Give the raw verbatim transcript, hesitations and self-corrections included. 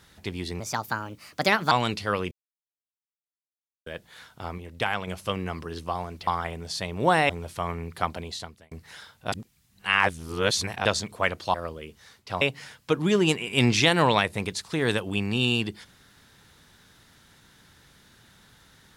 using the cell phone, but they're not voluntarily that um, you know, dialing a phone number is voluntary in the same way. The phone company something uh, as this doesn't quite apply. Tell, but really, in, in general, I think it's clear that we need